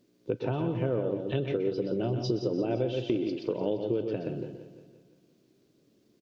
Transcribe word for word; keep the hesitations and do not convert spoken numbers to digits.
The town herald enters and announces a lavish feast for all to attend.